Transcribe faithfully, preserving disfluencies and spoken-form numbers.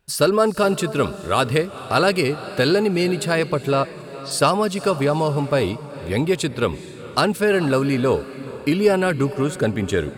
సల్మాన్ ఖాన్ చిత్రం రాధే, అలాగే తెల్లని మేనిఛాయ పట్ల సామాజిక వ్యామోహంపై వ్యంగ్య చిత్రం అన్ఫెయిర్ అండ్ లవ్లీలో ఇలియానా డిక్రూజ్ కనిపించారు.